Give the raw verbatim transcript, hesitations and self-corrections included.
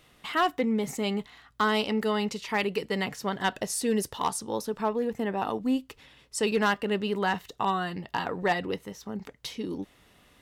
have been missing, I am going to try to get the next one up as soon as possible. So probably within about a week. So you're not going to be left on uh, red with this one for too long.